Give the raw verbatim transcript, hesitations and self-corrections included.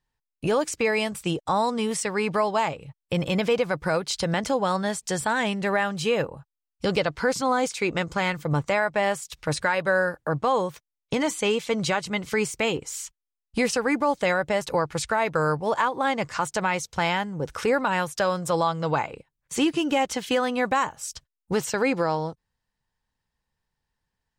You'll experience the all-new Cerebral Way, an innovative approach to mental wellness designed around you. You'll get a personalized treatment plan from a therapist, prescriber, or both in a safe and judgment-free space. Your Cerebral therapist or prescriber will outline a customized plan with clear milestones along the way, so you can get to feeling your best. With Cerebral,